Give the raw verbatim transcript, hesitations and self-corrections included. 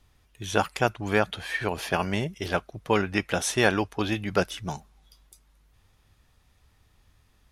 Les arcades ouvertes furent fermées et la coupole déplacée à l'opposé du bâtiment.